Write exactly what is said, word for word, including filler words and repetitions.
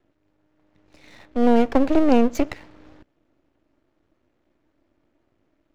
Ну и комплиментик.